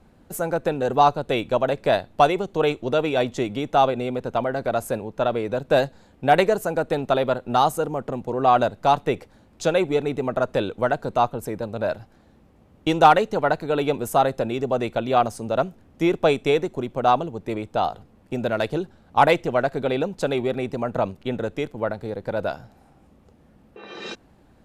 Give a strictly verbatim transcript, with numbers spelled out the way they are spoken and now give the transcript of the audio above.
சங்கத்தின் நிர்வாகத்தை கவனிக்க பதிவுத்துறை உதவி ஐஜி கீதாவை நியமித்த தமிழக அரசின் உத்தரவை எதிர்த்து நடிகர் சங்கத்தின் தலைவர் நாசர் மற்றும் பொருளாளர் கார்த்திக் சென்னை உயர்நீதிமன்றத்தில் வழக்கு தாக்கல் செய்திருந்தனர். இந்த அனைத்து வழக்குகளையும் விசாரித்த நீதிபதி கல்யாண சுந்தரம் தீர்ப்பை தேதி குறிப்பிடாமல் ஒத்திவைத்தார். இந்த நிலையில் அனைத்து வழக்குகளிலும் சென்னை உயர்நீதிமன்றம் இன்று தீர்ப்பு வழங்க இருக்கிறது.